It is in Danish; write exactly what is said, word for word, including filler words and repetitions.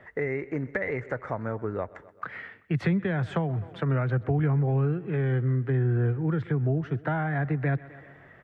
øh, end bagefter komme og rydde op. I Tingbjerg Sogn, som jo altså er et boligområde øh, ved Utterslev Mose, der er det hvert